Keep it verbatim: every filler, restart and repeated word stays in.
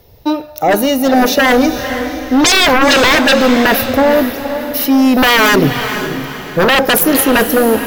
عزيزي المشاهد، ما هو العدد المفقود فيما يلي؟ هناك سلسلة